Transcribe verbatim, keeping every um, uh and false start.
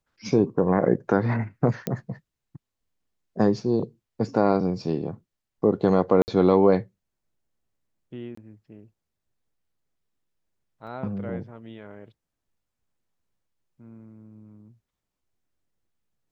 Sí, con la victoria. Ahí sí estaba sencillo, porque me apareció la U E. Sí, sí, sí. Ah, otra Mm, vez a mí, a ver. Mm,